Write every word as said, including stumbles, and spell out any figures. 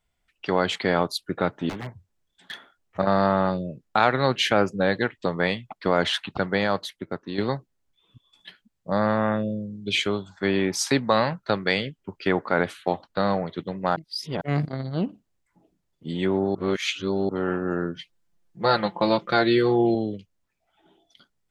que eu acho que é autoexplicativo. Ah, Arnold Schwarzenegger também, que eu acho que também é autoexplicativo. Ah, deixa eu ver. Saban também, porque o cara é fortão e tudo mais. Uhum. E o, o- Mano, eu colocaria o.